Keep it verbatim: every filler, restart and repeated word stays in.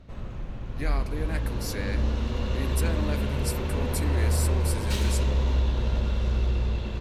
Yardley and Eccles here. The internal evidence for Courtierius sources in this